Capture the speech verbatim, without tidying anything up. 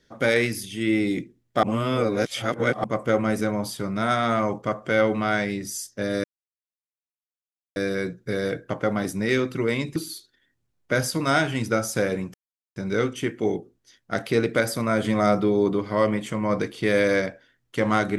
papéis de Pamela, Chapo é um papel mais emocional, papel mais, é, papel mais neutro entre os personagens da série, entendeu? Tipo, aquele personagem lá do, do How I Met Your Mother que é, que é magrinho,